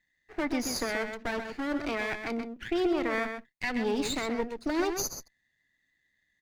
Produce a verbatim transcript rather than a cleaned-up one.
Airport is served by Calm Air and Premier Aviation with flights